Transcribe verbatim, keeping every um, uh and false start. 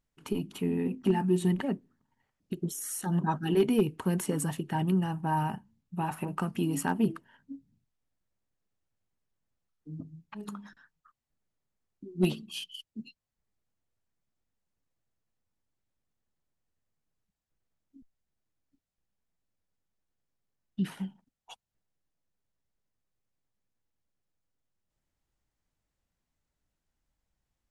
et que, qu'il a besoin d'aide. Et que ça ne va pas l'aider. Prendre ces amphétamines là va, va faire qu'empirer sa vie. Oui,